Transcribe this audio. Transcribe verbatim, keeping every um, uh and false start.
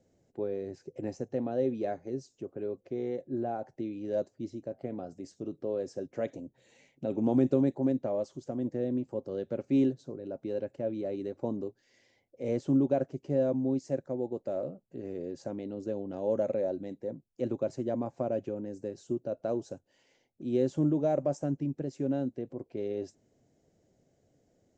Pues en este tema de viajes, yo creo que la actividad física que más disfruto es el trekking. En algún momento me comentabas justamente de mi foto de perfil sobre la piedra que había ahí de fondo. Es un lugar que queda muy cerca a Bogotá, eh, es a menos de una hora realmente. El lugar se llama Farallones de Sutatausa y es un lugar bastante impresionante porque es